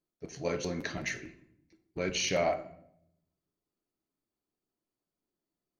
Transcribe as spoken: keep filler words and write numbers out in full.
the fledgling country. Lead shot